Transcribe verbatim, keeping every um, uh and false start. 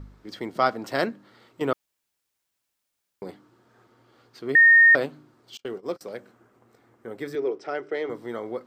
between five and ten, you know. So we play to show you what it looks like. You know, it gives you a little time frame of, you know, what